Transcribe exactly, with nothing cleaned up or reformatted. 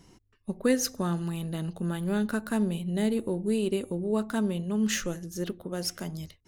Okwezi kwa mwenda nikumanywa nka Kame nari obwire obu Wakame n'omushwa zirikuba zikanyire.